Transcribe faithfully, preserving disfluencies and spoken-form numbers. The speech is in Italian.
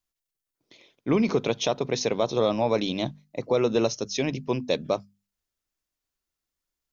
L'unico tracciato preservato dalla nuova linea è quello della stazione di Pontebba.